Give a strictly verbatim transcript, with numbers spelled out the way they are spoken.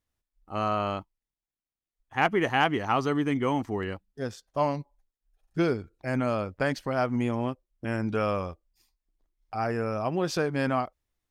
Uh, happy to have you. How's everything going for you? Yes, um, good. And uh, thanks for having me on. And uh, I uh, I want to say, man, I,